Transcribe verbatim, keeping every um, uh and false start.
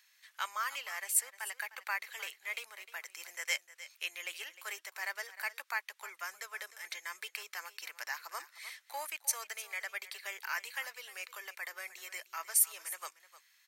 அம்மாநில அரசு பல கட்டுப்பாடுகளை நடைமுறைப்படுத்தியிருந்தது. இந்நிலையில் குறித்த பரவல் கட்டுப்பாட்டுக்குள் வந்துவிடும் என்ற நம்பிக்கை தமக்கு இருப்பதாகவும் கோவிட் சோதனை நடவடிக்கைகள் அதிக அளவில் மேற்கொள்ளப்பட வேண்டியது அவசியம் எனவும்